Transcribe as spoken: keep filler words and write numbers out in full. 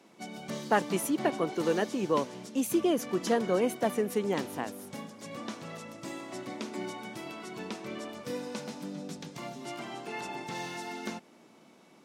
Participa con tu donativo y sigue escuchando estas enseñanzas.